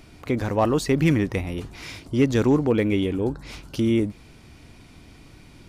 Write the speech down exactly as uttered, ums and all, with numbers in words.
के घर वालों से भी मिलते हैं। ये ये ज़रूर बोलेंगे ये लोग कि